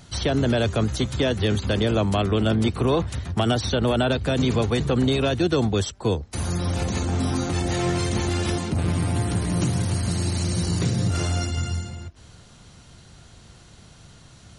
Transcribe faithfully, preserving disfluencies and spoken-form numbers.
Sianina miaraka amintsika James Daniel manoloana micro manasisanao anaraka ny vaovao eto amin'ny Radio Don Bosco.